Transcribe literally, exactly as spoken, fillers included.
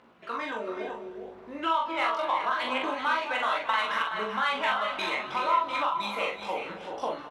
ก็ไม่รู้รอบที่แล้วก็บอกว่าอันนี้ดูไหม้ไปหน่อยปลายผักดูไหม้ไม่เอามาเปลี่ยนเพราะรอบนี้บอกมีเศษผงผง